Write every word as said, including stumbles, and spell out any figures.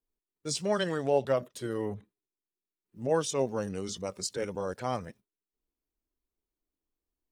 This morning we woke up to more sobering news about the state of our economy.